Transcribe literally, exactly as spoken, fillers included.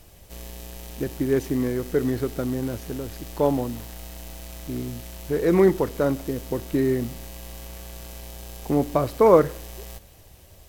le pide si me dio permiso también hacerlo así, cómo no. Y es muy importante porque como pastor